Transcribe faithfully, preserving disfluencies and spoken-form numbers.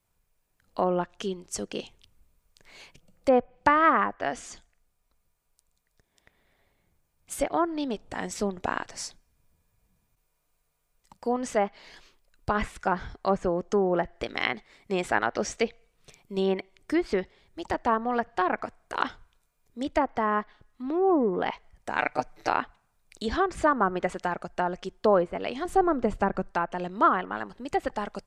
olla kintsugi. Tee päätös. Se on nimittäin sun päätös. Kun se paska osuu tuulettimeen niin sanotusti, niin kysy, mitä tää mulle tarkoittaa. Mitä tää mulle tarkoittaa. Ihan sama, mitä se tarkoittaa jollekin toiselle. Ihan sama, mitä se tarkoittaa tälle maailmalle, mutta mitä se tarkoittaa